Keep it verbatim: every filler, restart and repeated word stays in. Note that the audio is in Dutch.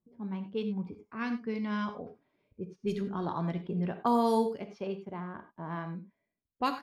van mijn kind moet dit aankunnen of dit, dit doen alle andere kinderen ook, et cetera. Um, pak